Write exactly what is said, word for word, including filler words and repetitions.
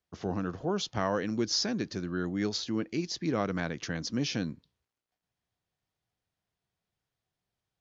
four hundred horsepower and would send it to the rear wheels through an eight-speed automatic transmission.